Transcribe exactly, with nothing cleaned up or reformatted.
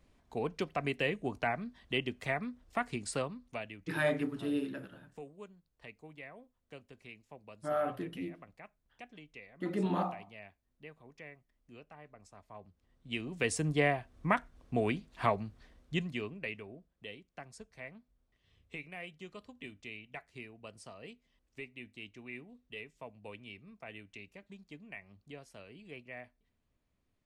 của Trung tâm Y tế quận tám để được khám, phát hiện sớm và điều trị. Phụ huynh, thầy cô giáo cần thực hiện phòng bệnh sởi cho trẻ bằng cách cách ly trẻ mắc sởi tại nhà, đeo khẩu trang, rửa tay bằng xà phòng, giữ vệ sinh da, mắt, mũi, họng, dinh dưỡng đầy đủ để tăng sức kháng. Hiện nay chưa có thuốc điều trị đặc hiệu bệnh sởi. Việc điều trị chủ yếu để phòng bội nhiễm và điều trị các biến chứng nặng do sởi gây ra.